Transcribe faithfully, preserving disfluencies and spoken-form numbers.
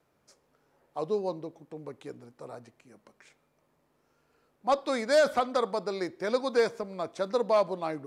ಅದು ಒಂದು ಕುಟುಂಬ ಕೇಂದ್ರಿತ ರಾಜಕೀಯ ಪಕ್ಷ. ಮತ್ತು ಇದೇ ಸಂದರ್ಭದಲ್ಲಿ ತೆಲುಗು ದೇಶಂನ ಚಂದ್ರಬಾಬು ನಾಯ್ಡು